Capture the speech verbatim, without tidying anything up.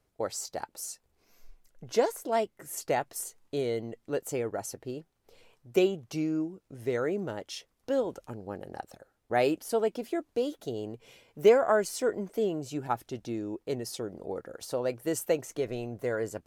or steps. Just like steps in, let's say, a recipe, they do very much build on one another, right? So like if you're baking, there are certain things you have to do in a certain order. So like this Thanksgiving, there is a